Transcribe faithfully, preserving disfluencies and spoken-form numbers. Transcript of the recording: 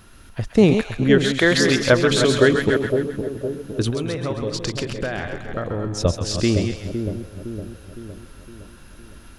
I think we are scarcely ever so grateful as when they help us to get back our own self-esteem.